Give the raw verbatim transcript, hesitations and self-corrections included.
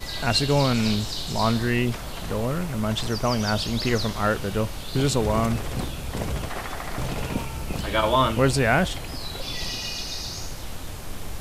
Mastical and laundry door. Never mind, she's repelling master. You can peek her from art vigil. Who's just alone? I got one. Where's the ash?